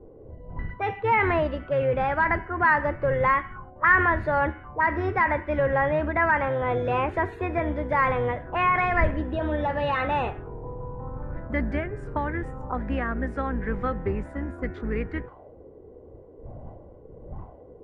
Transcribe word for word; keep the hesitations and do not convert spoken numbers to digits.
തെക്കേ അമേരിക്കയുടെ വടക്കുഭാഗത്തുള്ള ആമസോൺ നദീതടത്തിലുള്ള നിബിഡ വനങ്ങളിലെ സസ്യജന്തുജാലങ്ങൾ ഏറെ വൈവിധ്യമുള്ളവയാണ്. The dense forests of the Amazon River basin situated